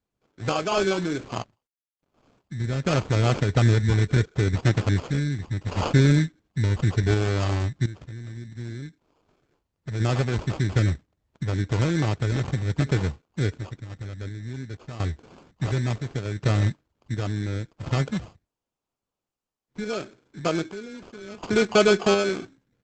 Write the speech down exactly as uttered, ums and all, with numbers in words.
דרגה לא נלחם. בגלל שההפללה שהייתה מאוד בולטת בשנות החמישים, בשנות השישים, באופן שבו המתחמים היו בגלל, ומאז אבל יש שלטנו. ואני תוהה עם ההטיה החברתית הזו, כמו שקראת לה, במיון בצה"ל, זה משהו שראית גם אחר כך? תראה, בנתונים שיש לי קודם כל,